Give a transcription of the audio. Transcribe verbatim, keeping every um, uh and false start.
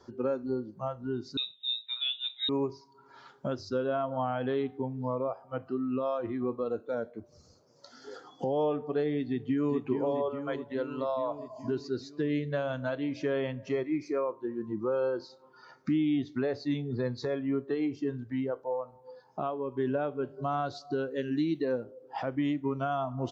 brothers, mothers, sisters, Assalamu alaikum wa rahmatullahi wa barakatuh. All praise is due to Almighty Allah, the sustainer, nourisher and cherisher of the universe. Peace, blessings and salutations be upon our beloved master and leader, Habibuna Mustafa